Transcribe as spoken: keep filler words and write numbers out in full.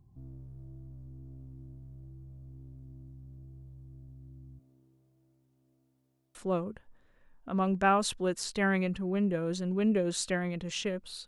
Float. Among bowsplits staring into windows and windows staring into ships,